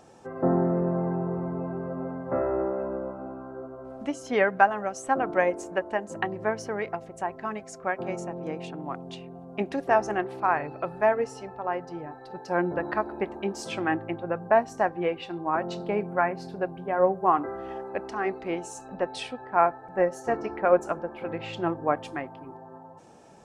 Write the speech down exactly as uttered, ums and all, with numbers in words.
This year, Bell and Ross celebrates the tenth anniversary of its iconic square case aviation watch. In two thousand five, a very simple idea to turn the cockpit instrument into the best aviation watch gave rise to the B R O one, a timepiece that shook up the aesthetic codes of the traditional watchmaking.